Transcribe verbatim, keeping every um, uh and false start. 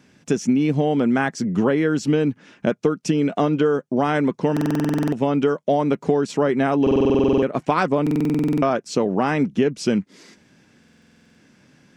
Nieholm and Max Greyersman at thirteen under. Ryan McCormick under on the course right now. A five under. So Ryan Gibson